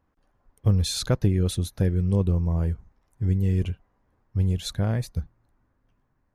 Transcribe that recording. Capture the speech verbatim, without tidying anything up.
Un es skatījos uz tevi un nodomāju: viņa ir... viņa ir skaista.